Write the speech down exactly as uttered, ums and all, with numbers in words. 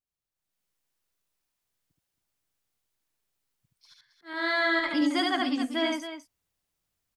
Ha, izle tabii izle.